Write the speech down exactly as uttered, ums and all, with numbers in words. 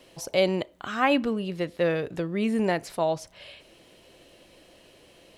And I believe that the, the reason that's false